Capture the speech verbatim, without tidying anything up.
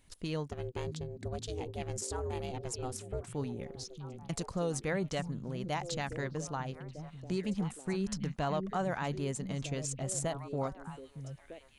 field of invention to which he had given so many of his most fruitful years, and to close very definitely that chapter of his life, leaving him free to develop other ideas and interests as set forth